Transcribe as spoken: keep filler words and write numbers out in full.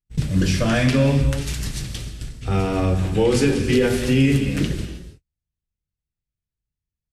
on the triangle. Uh, what was it? B F D.